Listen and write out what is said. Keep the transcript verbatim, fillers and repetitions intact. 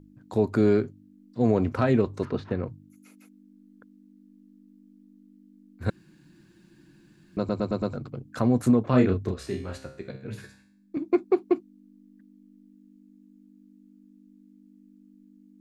航空、主にパイロットとしてのななななななとか貨物のパイロットをしていましたって書いてある。